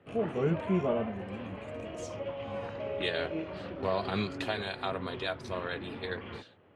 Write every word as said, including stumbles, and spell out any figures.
더 넓히 말하는 거구나. Yeah. Well, I'm kind of out of my depth already here.